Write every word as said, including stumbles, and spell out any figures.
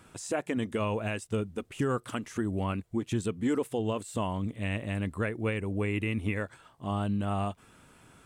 a second ago as the, the pure country one, which is a beautiful love song and, and a great way to wade in here on uh,